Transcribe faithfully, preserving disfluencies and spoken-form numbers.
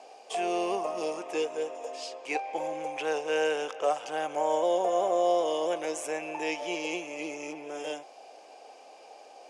وجودش یه عمر قهرمان زندگیمه.